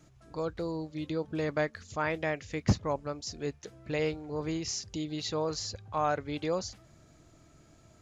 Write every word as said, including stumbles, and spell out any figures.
Go to video playback, find and fix problems with playing movies, T V shows or videos.